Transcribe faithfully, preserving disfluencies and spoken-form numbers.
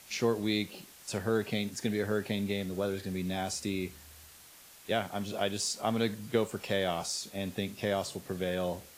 short week. It's a hurricane. It's going to be a hurricane game. The weather's going to be nasty. Yeah, I'm just, I just, I'm going to go for chaos and think chaos will prevail.